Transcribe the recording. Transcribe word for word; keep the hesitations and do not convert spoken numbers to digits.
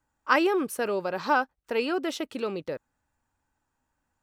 अयं सरोवरः त्रयोदश किलोमीटर्